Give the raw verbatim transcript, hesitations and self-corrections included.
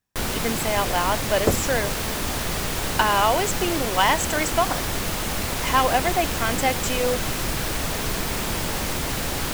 even say out loud, but it's true. Uh, always being the last to respond. However they contact you,